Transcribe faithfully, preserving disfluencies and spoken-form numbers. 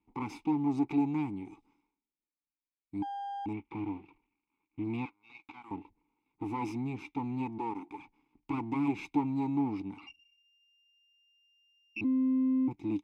простому заклинанию. Медный король, медный король, возьми, что мне дорого, подай, что мне нужно. Отлично.